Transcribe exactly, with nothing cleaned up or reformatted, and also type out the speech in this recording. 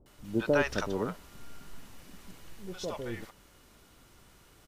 De, de tijd gaat worden. worden. We stappen even.